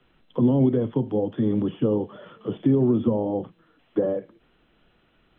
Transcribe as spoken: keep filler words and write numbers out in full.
along with that football team, would show a steel resolve that